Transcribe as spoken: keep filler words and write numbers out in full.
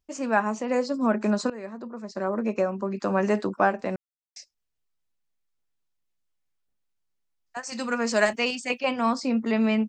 Si vas a hacer eso, mejor que no se lo digas a tu profesora porque queda un poquito mal de tu parte, ¿no? Si tu profesora te dice que no, simplemente